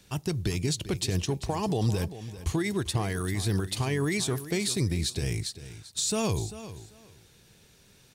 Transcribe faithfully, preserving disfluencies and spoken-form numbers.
Not the biggest potential problem that pre-retirees and retirees are facing these days. So,